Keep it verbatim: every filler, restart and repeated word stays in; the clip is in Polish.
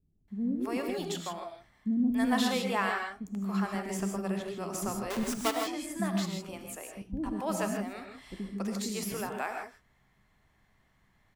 wojowniczką. Na nasze ja, kochane wysoko wrażliwe osoby, składa się znacznie więcej. A poza tym, po tych trzydziestu latach,